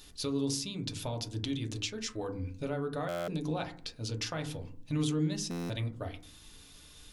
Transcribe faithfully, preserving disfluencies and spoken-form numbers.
so little seemed to fall to the duty of the churchwarden that I regarded neglect as a trifle, and was remiss in setting it right.